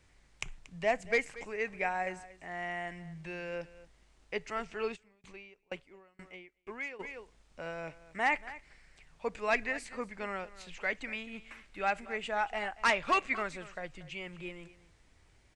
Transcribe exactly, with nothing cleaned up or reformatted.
that's basically it, guys, and uh, it runs really smoothly, like you're on a real uh, Mac. Hope you like this. Hope you're gonna subscribe to me, to iPhone Croatia, and I hope you're gonna subscribe to G M Gaming.